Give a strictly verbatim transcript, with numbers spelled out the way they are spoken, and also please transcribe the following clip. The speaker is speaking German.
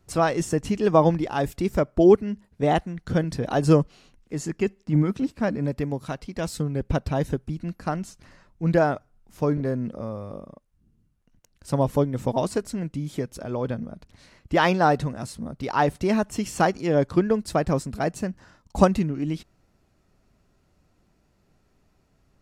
zwar ist der Titel, warum die AfD verboten werden könnte. Also es gibt die Möglichkeit in der Demokratie, dass du eine Partei verbieten kannst unter folgenden, äh, sagen wir, folgende Voraussetzungen, die ich jetzt erläutern werde. Die Einleitung erstmal. Die AfD hat sich seit ihrer Gründung zweitausenddreizehn kontinuierlich